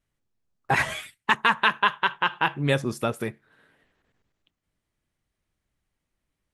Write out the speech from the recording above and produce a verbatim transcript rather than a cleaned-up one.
Me asustaste.